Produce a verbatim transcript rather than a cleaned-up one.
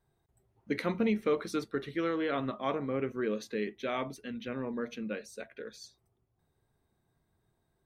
The company focuses particularly on the automotive real estate, jobs and general merchandise sectors.